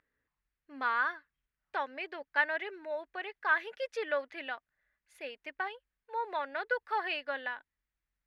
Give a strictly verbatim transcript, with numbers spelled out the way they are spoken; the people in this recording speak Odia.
ମା', ତମେ ଦୋକାନରେ ମୋ ଉପରେ କାହିଁକି ଚିଲ୍ଲଉଥିଲ? ସେଇଥିପାଇଁ ମୋ ମନ ଦୁଃଖ ହେଇଗଲା ।